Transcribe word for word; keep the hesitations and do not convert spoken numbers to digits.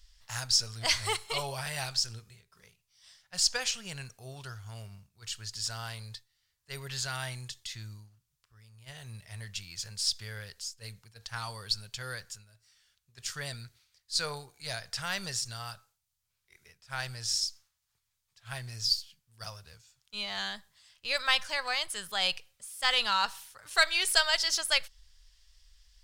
Absolutely. Oh, I absolutely agree. Especially in an older home, which was designed, they were designed to bring in energies and spirits. They with the towers and the turrets and the, the trim. So yeah, time is not, time is, time is relative. Yeah. Your, my clairvoyance is like setting off from you so much. It's just like,